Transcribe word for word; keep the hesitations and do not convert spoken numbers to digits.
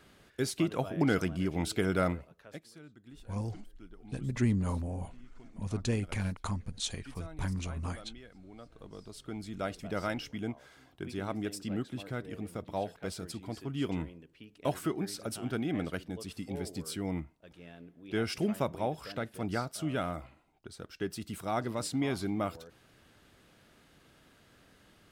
Es geht auch ohne Regierungsgelder. Well, let me dream no more, or the day cannot compensate for the pangs of night. Aber das können Sie leicht wieder reinspielen, denn Sie haben jetzt die Möglichkeit, Ihren Verbrauch besser zu kontrollieren. Auch für uns als Unternehmen rechnet sich die Investition. Der Stromverbrauch steigt von Jahr zu Jahr. Deshalb stellt sich die Frage, was mehr Sinn macht.